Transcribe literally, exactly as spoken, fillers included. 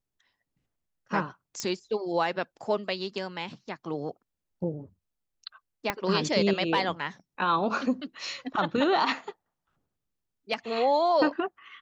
แบบค่ะสวยๆแบบคนไปเยอะๆไหมอยากรู้โอ้อยากรู้สถานที่เฉยๆแต่ไม่ไปหรอกนะเอาถามเพื่อ อยากรู้